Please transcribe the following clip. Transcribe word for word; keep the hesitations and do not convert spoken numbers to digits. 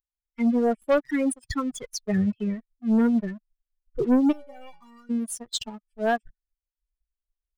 And there are four kinds of tomtits round here, remember, but we may go on with such talk forever.